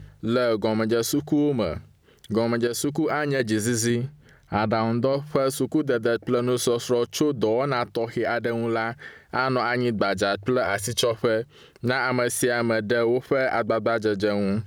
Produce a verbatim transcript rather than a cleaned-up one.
Le gɔmedze sukuwo me, gɔmedze suku anye dzizizi. Aɖaŋudɔ ƒe sukudede kple nusɔsrɔ̃ tso dɔwɔna tɔxɛ aɖe ŋu la anɔ anyi gbadza kple asitsɔƒe na ame sia ame ɖe woƒe agbagba dzedze ŋu.